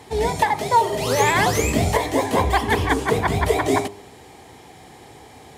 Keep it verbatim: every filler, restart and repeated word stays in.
Ayo tak tutup ya.